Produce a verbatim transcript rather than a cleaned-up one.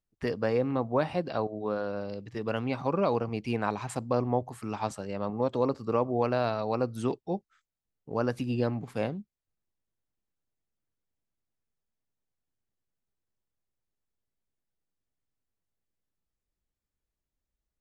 بتبقى يا اما بواحد او آه، بتبقى رمية حرة او رميتين على حسب بقى الموقف اللي حصل. يعني ممنوع ولا تضربه ولا ولا تزقه ولا تيجي جنبه، فاهم؟